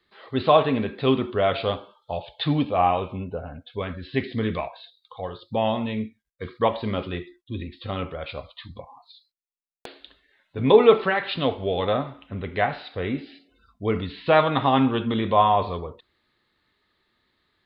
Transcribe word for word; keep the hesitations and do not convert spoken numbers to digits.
resulting in a total pressure of two thousand twenty-six millibars, corresponding approximately to the external pressure of two bars. The molar fraction of water in the gas phase will be seven hundred millibars over two.